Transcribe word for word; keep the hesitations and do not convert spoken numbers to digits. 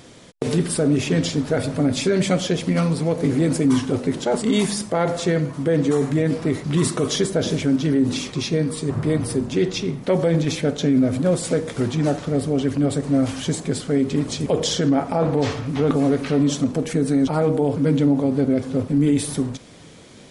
Od lipca miesięcznie trafi ponad siedemdziesiąt sześć milionów złotych, więcej niż dotychczas i wsparciem będzie objętych blisko trzysta sześćdziesiąt dziewięć tysięcy pięćset dzieci. To będzie świadczenie na wniosek. Rodzina, która złoży wniosek na wszystkie swoje dzieci, otrzyma albo drogą elektroniczną potwierdzenie, albo będzie mogła odebrać to w miejscu.